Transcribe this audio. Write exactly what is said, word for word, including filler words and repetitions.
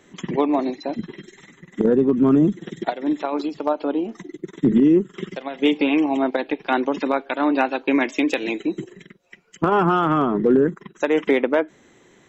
Good morning sir. Very good morning. Arvind Sahu जी से बात हो रही है? जी सर, मैं वी किंग होम्योपैथिक कानपुर से बात कर रहा हूँ, जहाँ से आपकी मेडिसिन चल रही थी। हाँ हाँ हाँ बोलिए सर। ये फीडबैक